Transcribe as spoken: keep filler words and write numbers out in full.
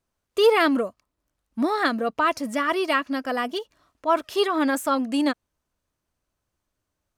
अति राम्रो! म हाम्रो पाठ जारी राख्नका लागि पर्खिरहन सक्दिनँ।